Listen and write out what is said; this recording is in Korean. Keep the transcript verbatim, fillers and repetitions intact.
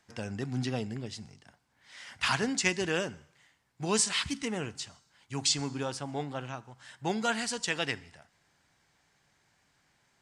있다는데 문제가 있는 것입니다. 다른 죄들은 무엇을 하기 때문에 그렇죠. 욕심을 부려서 뭔가를 하고 뭔가를 해서 죄가 됩니다.